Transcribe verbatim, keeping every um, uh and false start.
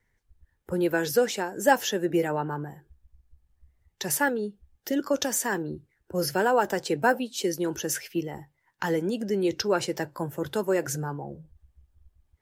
ponieważ Zosia zawsze wybierała mamę. Czasami, tylko czasami, pozwalała tacie bawić się z nią przez chwilę, ale nigdy nie czuła się tak komfortowo jak z mamą.